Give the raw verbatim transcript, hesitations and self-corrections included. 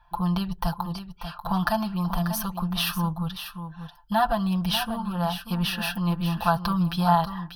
kunda ebitakuri konka nibintamisa kubishubura naba nimbishubura ebishushu nebinkwata omu byara.